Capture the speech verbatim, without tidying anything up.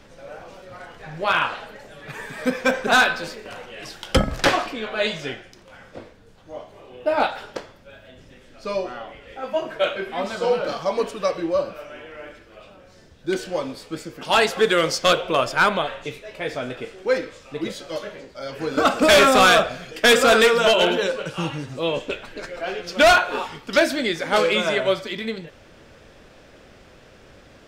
Wow. That just is fucking amazing. That. So, I'll sold that. How much would that be worth? This one specifically. Highest bidder on Side Plus. How much? If K S I lick it. Wait. Lick it. Uh, uh, wait K S I. K S I lick bottle. Oh. No. The best thing is how easy it was. To, he didn't even.